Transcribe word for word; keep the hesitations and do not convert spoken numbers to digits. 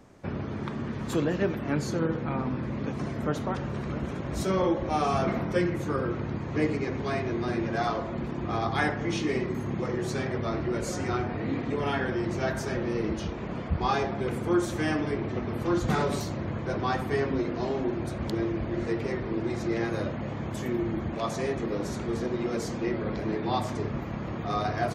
So let him answer um, the first part. So uh, thank you for making it plain and laying it out. Uh, I appreciate what you're saying about U S C. I'm, you and I are the exact same age. My the first family, the first house that my family owned when they came from Louisiana to Los Angeles was in the U S C neighborhood, and they lost it uh, as